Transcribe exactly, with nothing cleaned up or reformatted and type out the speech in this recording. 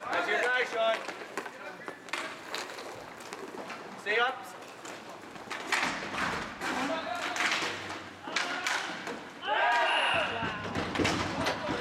That's your guy, Sean. Stay up.